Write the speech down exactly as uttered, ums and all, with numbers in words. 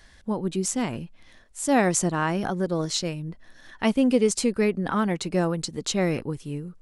"What would you say?" "Sir," said I, a little ashamed, "I think it is too great an honour to go into the chariot with you.